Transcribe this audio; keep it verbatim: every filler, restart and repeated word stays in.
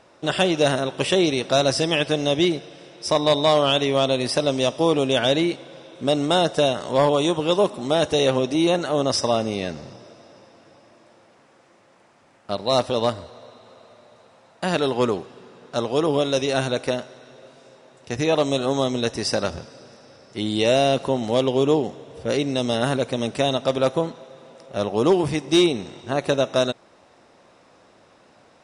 نحيدة القشيري قال: سمعت النبي صلى الله عليه وآله وسلم يقول لعلي: من مات وهو يبغضك مات يهوديا أو نصرانيا. الرافضة أهل الغلو، الغلو هو الذي أهلك كثيرا من الأمم التي سلفت. إياكم والغلو فإنما أهلك من كان قبلكم الغلو في الدين، هكذا قال